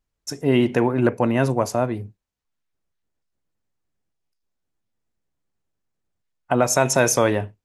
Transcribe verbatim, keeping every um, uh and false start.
Sí, y te, y le ponías wasabi a la salsa de soya.